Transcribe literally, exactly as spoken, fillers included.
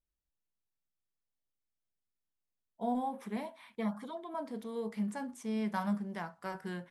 어, 그래? 야, 그 정도만 돼도 괜찮지. 나는 근데 아까 그